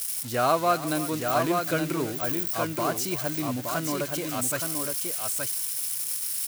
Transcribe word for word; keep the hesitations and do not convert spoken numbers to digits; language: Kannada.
ಯಾವಾಗ ನಂಗೊಂದು ಅಳಿಲ್ ಕಂಡ್ರು ಅಳಿಲ್ ಕಂಡ್ರು ಬಾಚಿ ಹಲ್ಲಿನ ಮುಖ ನೋಡಕ್ಕೆ ಅಸಹ್ಯ ನೋಡಕ್ಕೆ ಅಸಹ್ಯ